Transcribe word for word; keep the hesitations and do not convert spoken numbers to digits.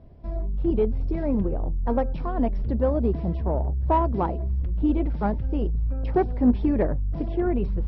heated steering wheel, electronic stability control, fog lights, heated front seats, trip computer, security system.